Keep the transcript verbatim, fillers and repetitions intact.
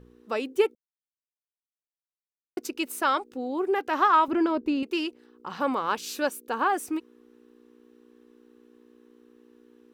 वैद्यकीयचिकित्सां पूर्णतः आवृणोति इति अहम् आश्वस्तः अस्मि।